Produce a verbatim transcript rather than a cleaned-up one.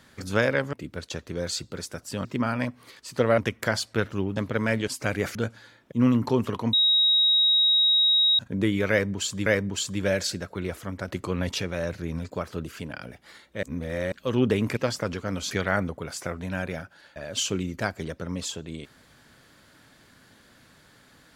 Zverev, per certi versi prestazioni settimane, si trova ante Casper Ruud, sempre meglio Stariafd in un incontro con dei rebus, di rebus diversi da quelli affrontati con Echeverri nel quarto di finale. Eh, Ruud in realtà sta giocando, sfiorando quella straordinaria eh, solidità che gli ha permesso di